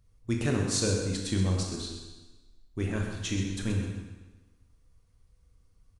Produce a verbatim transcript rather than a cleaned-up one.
We cannot serve these two masters. We have to choose between them.